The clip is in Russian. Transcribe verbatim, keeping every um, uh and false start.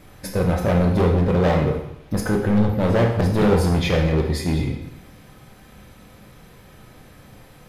Министр иностранных дел Нидерландов несколько минут назад сделал замечание в этой связи.